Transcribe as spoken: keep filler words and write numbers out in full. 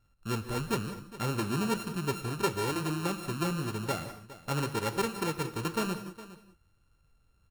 என் பையன் அவங்க யூனிவர்சிட்டியில சொல்ற வேலையெல்லாம் செய்யாம இருந்தா அவனுக்கு ரெஃபரன்ஸ் லெட்டர் கொடுக்காம